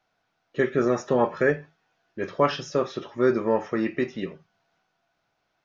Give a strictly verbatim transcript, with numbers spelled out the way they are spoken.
Quelques instants après, les trois chasseurs se trouvaient devant un foyer pétillant.